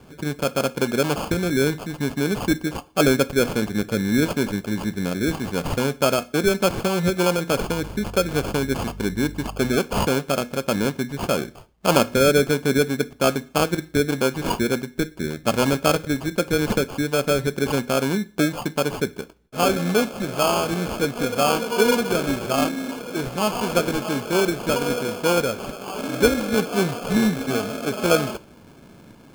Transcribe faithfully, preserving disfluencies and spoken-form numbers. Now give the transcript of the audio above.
para programas semelhantes nos municípios, além da criação de mecanismos, inclusive na legislação, para orientação, regulamentação e fiscalização desses produtos como opção para tratamento de saúde. A matéria é de autoria do deputado Padre Pedro Baldesteira, do P T. O parlamentar acredita que a iniciativa vai representar um impulso para o setor. Vai motivar, incentivar, organizar os nossos agricultores e agricultoras, dando possível,